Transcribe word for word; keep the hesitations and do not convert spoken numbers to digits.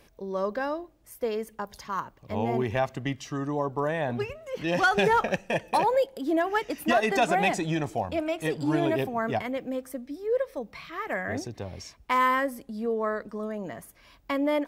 Logo stays up top. And oh, then we have to be true to our brand. We, yeah. Well, no, only, you know what? It's yeah, not it the does. Brand. It makes it uniform. It makes it, it really, uniform, it, yeah. and it makes a beautiful pattern. Yes, it does. As you're gluing this. And then